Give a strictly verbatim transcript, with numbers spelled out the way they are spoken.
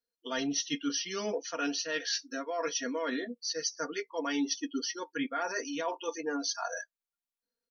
La Institució Francesc de Borja Moll s'establí com a institució privada i autofinançada.